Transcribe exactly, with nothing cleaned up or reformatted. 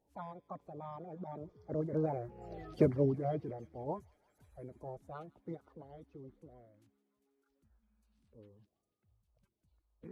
sang cọt sà la nó bòn rồi rồi chật rồi cho chỉ đàn phó hay là có sáng tiệc lái chui này